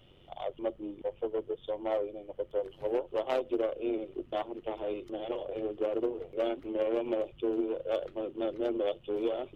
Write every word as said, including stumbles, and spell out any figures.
caasimad muxaafadda Soomaaliya inay noqoto qabo waxaa jira in u baahan tahay meelo ay gaardo meelo madaxtooyo madaxtooyo